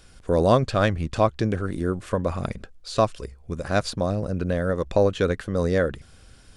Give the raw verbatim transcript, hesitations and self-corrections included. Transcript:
For a long time he talked into her ear from behind, softly, with a half-smile and an air of apologetic familiarity.